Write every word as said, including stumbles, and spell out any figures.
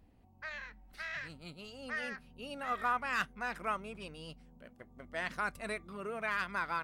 این, این عقاب احمق را میبینی؟ به خاطر غرور احمقان